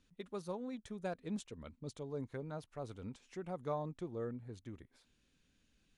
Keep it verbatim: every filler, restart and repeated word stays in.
It was only to that instrument Mister Lincoln, as President, should have gone to learn his duties.